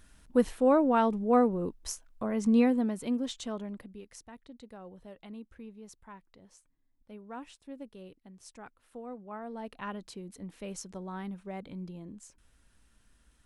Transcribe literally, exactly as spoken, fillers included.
With four wild war whoops, or as near them as English children could be expected to go without any previous practice, they rushed through the gate and struck four warlike attitudes in face of the line of Red Indians.